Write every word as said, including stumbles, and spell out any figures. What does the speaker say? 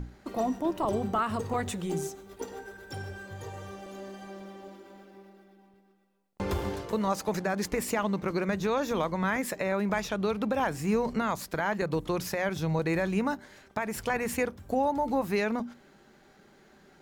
com.au barra português. O nosso convidado especial no programa de hoje, logo mais, é o embaixador do Brasil na Austrália, doutor Sérgio Moreira Lima, para esclarecer como o governo